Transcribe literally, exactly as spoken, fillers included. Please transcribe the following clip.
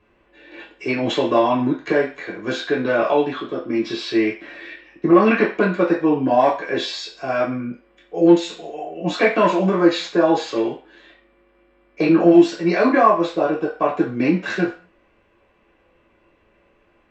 En ons sal daaraan moet kyk, wiskunde, al die goed wat mense sê. Die belangrike punt wat ek wil maak is, um, ons, ons kyk na ons onderwysstelsel, en ons, in die ou dae was daar 'n departement ge